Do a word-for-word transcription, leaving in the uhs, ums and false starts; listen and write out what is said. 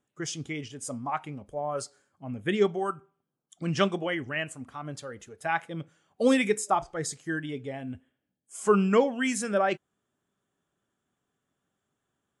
Christian Cage did some mocking applause on the video board when Jungle Boy ran from commentary to attack him, only to get stopped by security again for no reason that I